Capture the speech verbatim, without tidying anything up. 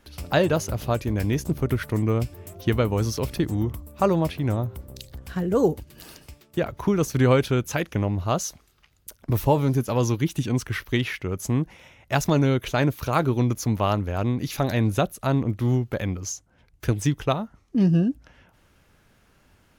All das erfahrt ihr in der nächsten Viertelstunde hier bei Voices of T U. Hallo Martina. Hallo. Ja, cool, dass du dir heute Zeit genommen hast. Bevor wir uns jetzt aber so richtig ins Gespräch stürzen, erstmal eine kleine Fragerunde zum Warmwerden. Ich fange einen Satz an und du beendest. Prinzip klar? Mhm.